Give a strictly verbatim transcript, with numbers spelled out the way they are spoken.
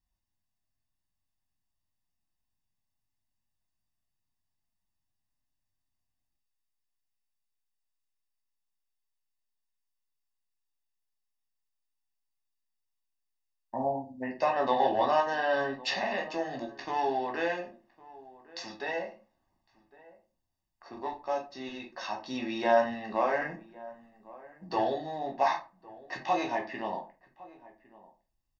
어, 일단은 너가 원하는 최종 목표를 두되 그것까지 가기 위한 걸 너무 막 급하게 갈 필요는 없.